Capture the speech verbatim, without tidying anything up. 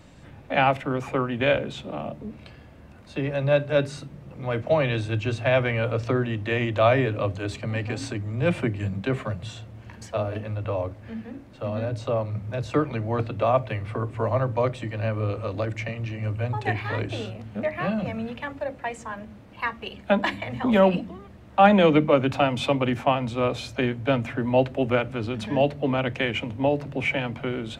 after thirty days. Uh, See, and that, that's my point, is that just having a thirty day diet of this can make mm-hmm. a significant difference uh, in the dog. Mm-hmm. So mm-hmm. that's um, that's certainly worth adopting. For for a hundred bucks, you can have a, a life-changing event well, take happy. place. They're happy. Yeah. I mean, you can't put a price on happy and, and healthy. You know, I know that by the time somebody finds us, they've been through multiple vet visits, mm-hmm. multiple medications, multiple shampoos,